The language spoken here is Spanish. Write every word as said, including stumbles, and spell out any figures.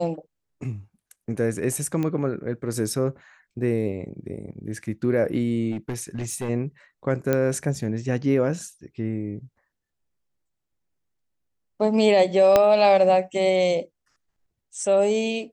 entiendo. Entonces, ese es como, como el el proceso de, de- de escritura. Y pues, Licen, ¿cuántas canciones ya llevas? Que, Pues mira, yo la verdad que soy